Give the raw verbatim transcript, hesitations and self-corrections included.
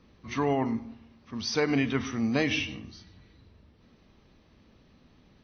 drawn from so many different nations.